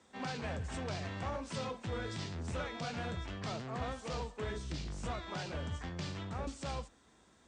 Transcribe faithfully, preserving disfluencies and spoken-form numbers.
My nuts, swag, I'm so fresh. Suck my nuts, uh, I'm so fresh. Suck my nuts, I'm so